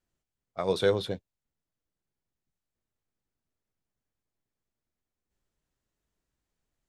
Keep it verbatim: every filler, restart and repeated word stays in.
A José José.